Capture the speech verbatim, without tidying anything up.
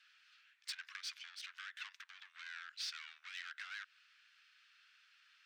It's an impressive holster, very comfortable to wear, so whether you're a guy or...